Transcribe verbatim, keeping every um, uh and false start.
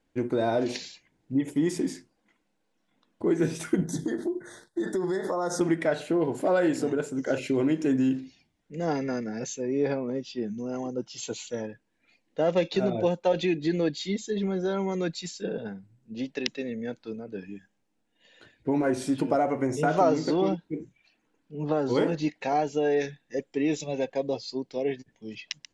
nucleares difíceis, coisas do tipo. E tu vem falar sobre cachorro? Fala aí sobre essa do cachorro, não entendi. Não, não, não. Essa aí realmente não é uma notícia séria. Tava aqui no Ah, portal de, de notícias, mas era uma notícia de entretenimento, nada a ver. pô, mas se tu parar pra pensar, tem muita coisa. Invasor, invasor Oi? de casa é, é preso, mas acaba solto horas depois.